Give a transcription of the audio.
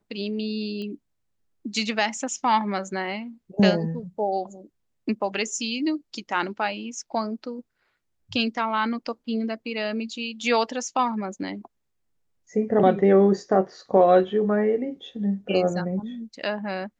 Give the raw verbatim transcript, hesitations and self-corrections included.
oprime de diversas formas, né? Tanto o É, povo empobrecido que está no país, quanto quem está lá no topinho da pirâmide de outras formas, né? sim, para manter o status quo de uma elite, né? Provavelmente. Exatamente. Aham.